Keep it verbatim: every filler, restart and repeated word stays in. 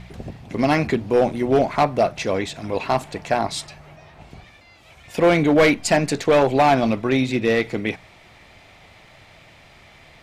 From an anchored boat you won't have that choice and will have to cast. Throwing a weight ten to twelve line on a breezy day can be